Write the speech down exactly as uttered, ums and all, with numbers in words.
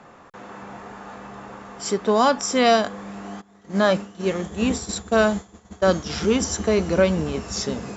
ситуация на киргизско таджикской границе